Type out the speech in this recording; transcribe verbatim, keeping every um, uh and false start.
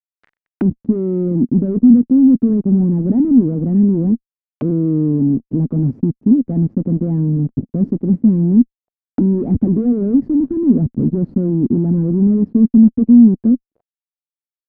es que de ahí tú yo tuve como una gran amiga, gran amiga, eh, la conocí chica, no sé, tendría unos doce, trece años, y hasta el día de hoy somos amigas, pues yo soy la madrina de su hijo más pequeñito,